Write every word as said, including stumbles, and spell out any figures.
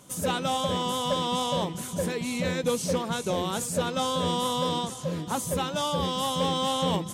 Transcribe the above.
السلام سید الشهدا السلام السلام